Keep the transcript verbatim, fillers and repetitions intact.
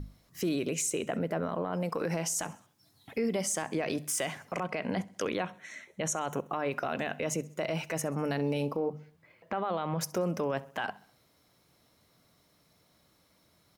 fiilis siitä, mitä me ollaan niin kuin yhdessä, yhdessä ja itse rakennettu ja, ja saatu aikaan. Ja, ja sitten ehkä semmoinen, niin kuin, tavallaan musta tuntuu, että